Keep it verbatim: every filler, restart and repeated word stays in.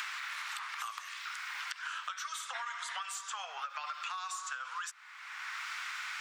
Amen. A true story was once told about a pastor who received